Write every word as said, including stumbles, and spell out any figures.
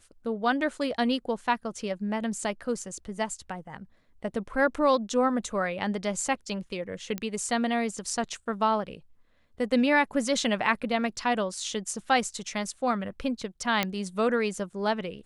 the wonderfully unequal faculty of metempsychosis possessed by them, that the puerperal dormitory and the dissecting theater should be the seminaries of such frivolity, that the mere acquisition of academic titles should suffice to transform in a pinch of time these votaries of levity